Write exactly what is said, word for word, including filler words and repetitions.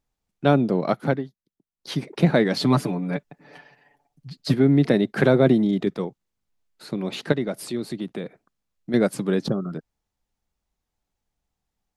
ランド明るい気、気配がしますもんね。じ自分みたいに暗がりにいると、その光が強すぎて目が潰れちゃうので。